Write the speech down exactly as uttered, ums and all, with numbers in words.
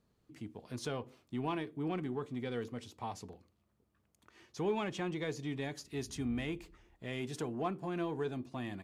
people. And so you want to, we want to be working together as much as possible. So what we want to challenge you guys to do next is to make a just a one point oh rhythm plan.